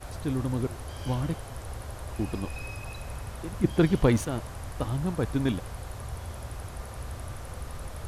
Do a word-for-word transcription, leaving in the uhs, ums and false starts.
ഹോസ്റ്റലുടമകൾ വാടക കൂട്ടുന്നു. എനിക്ക് ഇത്രയ്ക്ക് പൈസ താങ്ങാൻ പറ്റുന്നില്ല.